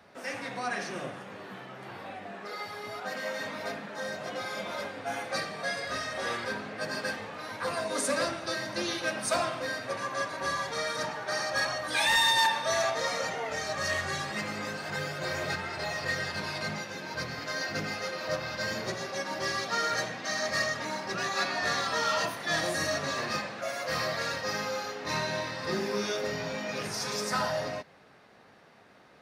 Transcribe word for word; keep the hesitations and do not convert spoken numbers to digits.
Parežo. Außerland und Diebenzorn.